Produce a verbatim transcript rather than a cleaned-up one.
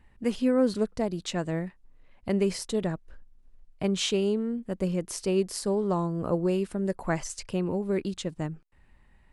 The heroes looked at each other, and they stood up, and shame that they had stayed so long away from the quest came over each of them.